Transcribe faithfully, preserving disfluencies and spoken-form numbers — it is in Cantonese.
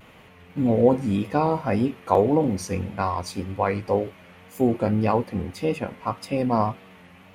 我依家喺九龍城衙前圍道，附近有停車場泊車嗎